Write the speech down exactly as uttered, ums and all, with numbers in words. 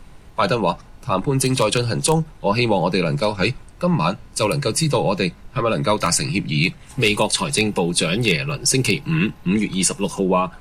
拜登話談判正在進行中，我希望我哋能夠喺今晚就能夠知道我哋係咪能夠達成協議。美國財政部長耶倫星期五五月二十六號話，